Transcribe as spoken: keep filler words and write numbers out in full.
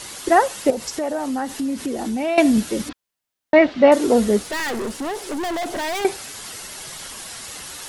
se observa más nítidamente. Puedes ver los detalles, ¿no? La letra E.